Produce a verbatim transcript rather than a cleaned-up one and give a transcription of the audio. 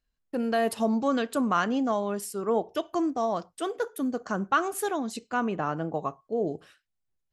근데 전분을 좀 많이 넣을수록 조금 더 쫀득쫀득한 빵스러운 식감이 나는 것 같고,